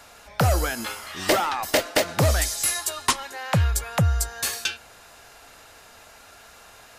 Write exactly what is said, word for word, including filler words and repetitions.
Current Rap Remix.